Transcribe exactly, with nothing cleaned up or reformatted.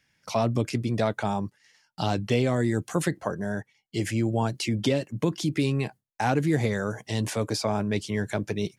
cloud bookkeeping dot com. Uh, they are your perfect partner if you want to get bookkeeping out of your hair and focus on making your company